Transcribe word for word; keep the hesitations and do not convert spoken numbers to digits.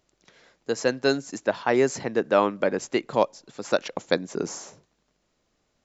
The sentence is the highest handed down by the State Courts for such offences